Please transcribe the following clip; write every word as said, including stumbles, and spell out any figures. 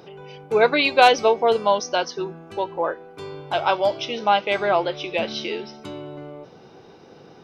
Whoever you guys vote for the most, that's who will court. I, I won't choose my favorite, I'll let you guys choose.